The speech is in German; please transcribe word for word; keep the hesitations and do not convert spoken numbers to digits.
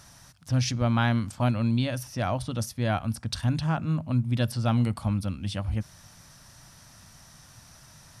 zum Beispiel bei meinem Freund und mir ist es ja auch so, dass wir uns getrennt hatten und wieder zusammengekommen sind und ich auch jetzt